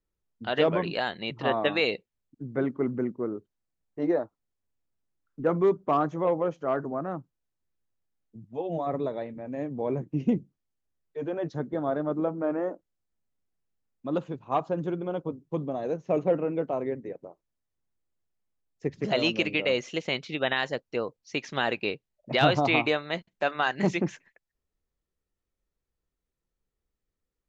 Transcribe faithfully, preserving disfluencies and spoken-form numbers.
अरे जब बढ़िया, नेतृत्व। हाँ, बिल्कुल बिल्कुल। ठीक है। जब पांचवा ओवर स्टार्ट हुआ ना, वो मार लगाई मैंने बॉलर की। इतने छक्के मारे, मतलब मैंने, मतलब हाफ सेंचुरी तो मैंने खुद खुद बनाया था, सड़सठ रन का टारगेट दिया था, सिक्सटी गली सेवन रन क्रिकेट का। है इसलिए सेंचुरी बना सकते हो सिक्स मार के। जाओ स्टेडियम में तब मारना सिक्स।